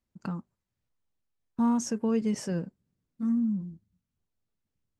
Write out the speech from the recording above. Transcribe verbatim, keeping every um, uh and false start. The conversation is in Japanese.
なんか、ああ、すごいです。うん。